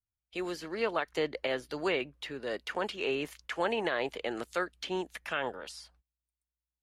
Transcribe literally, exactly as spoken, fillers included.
He was re-elected as the Whig to the twenty-eighth, twenty-ninth, and the thirteenth Congress.